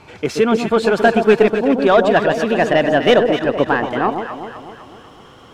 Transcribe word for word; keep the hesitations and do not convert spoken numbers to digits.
E se non ci fossero stati quei tre punti, oggi la classifica sarebbe davvero più preoccupante, no?